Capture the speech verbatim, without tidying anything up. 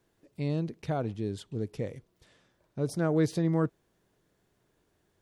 and cottages with a K. Let's not waste any more